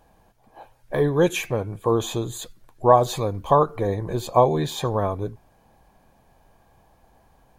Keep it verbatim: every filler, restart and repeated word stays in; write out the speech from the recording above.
A Richmond versus Roslyn Park game is always surrounded